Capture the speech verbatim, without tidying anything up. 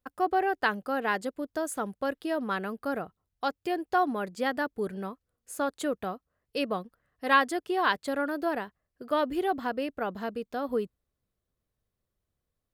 ଆକବର ତାଙ୍କ ରାଜପୁତ ସମ୍ପର୍କୀୟମାନଙ୍କର ଅତ୍ୟନ୍ତ ମର୍ଯ୍ୟାଦାପୂର୍ଣ୍ଣ, ସଚ୍ଚୋଟ ଏବଂ ରାଜକୀୟ ଆଚରଣ ଦ୍ୱାରା ଗଭୀର ଭାବେ ପ୍ରଭାବିତ ହୋଇ ।